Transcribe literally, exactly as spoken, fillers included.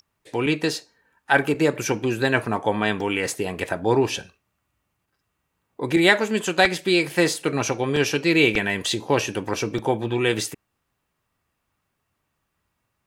πολίτες, αρκετοί από τους οποίους δεν έχουν ακόμα εμβολιαστεί, αν και θα μπορούσαν. Ο Κυριάκος Μητσοτάκης πήγε χθες στο νοσοκομείο Σωτηρία για να εμψυχώσει το προσωπικό που δουλεύει στη